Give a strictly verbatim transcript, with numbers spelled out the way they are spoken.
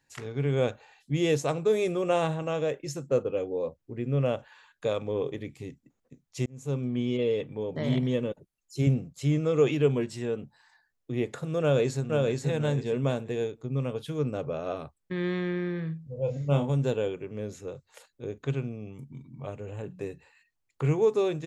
그래가 위에 쌍둥이 누나 하나가 있었다더라고. 우리 누나가 뭐 이렇게 진선미의 뭐 네. 미면은 진 진으로 이름을 지은 위에 큰 누나가 있었 누나가 태어난 지 얼마 안 돼가 그 누나가 죽었나 봐. 음. 내가 누나 혼자라 그러면서 어, 그런 말을 할 때 그러고도 이제